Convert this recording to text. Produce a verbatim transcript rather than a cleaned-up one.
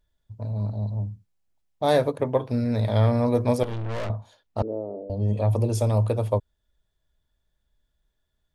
اه اه اه آه، هي فكرة برضه ان يعني انا من وجهة نظري اللي هو انا يعني فاضل لي سنة وكده.